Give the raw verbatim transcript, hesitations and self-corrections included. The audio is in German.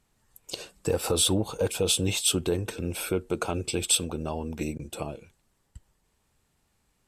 Der Versuch, etwas nicht zu denken, führt bekanntlich zum genauen Gegenteil.